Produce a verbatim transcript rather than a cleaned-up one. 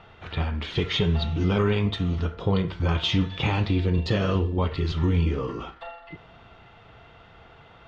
and fiction is blurring to the point that you can't even tell what is real.